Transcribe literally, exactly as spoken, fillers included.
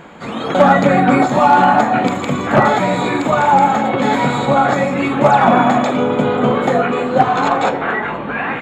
Why, baby, why? Why, baby, why? Why, baby, why?